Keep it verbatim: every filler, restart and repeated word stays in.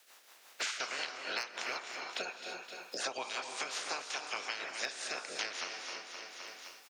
Sur la clope zéro neuf cent quatre-vingt-dix